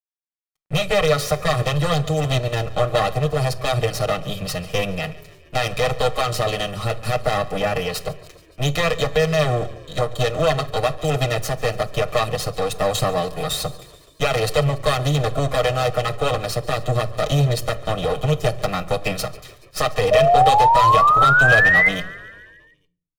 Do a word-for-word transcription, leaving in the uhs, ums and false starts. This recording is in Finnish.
Nigeriassa kahden joen tulviminen on vaatinut lähes kahdensadan ihmisen hengen. Näin kertoo kansallinen hätäapujärjestö. Niger ja Benue-jokien uomat ovat tulvineet sateen takia kahdessatoista osavaltiossa. Järjestön mukaan viime kuukauden aikana kolmesataatuhatta ihmistä on joutunut jättämään kotinsa. Sateiden odotetaan jatkuvan tulevina viikkoina.